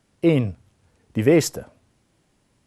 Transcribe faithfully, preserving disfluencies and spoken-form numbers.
een, die weste.